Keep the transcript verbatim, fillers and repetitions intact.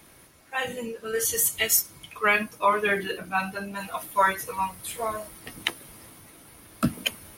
President Ulysses S. Grant ordered the abandonment of forts along the trail.